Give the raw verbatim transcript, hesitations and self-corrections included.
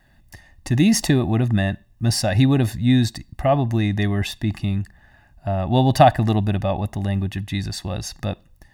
To these two, it would have meant Messiah. He would have used, probably they were speaking, uh, well, we'll talk a little bit about what the language of Jesus was, but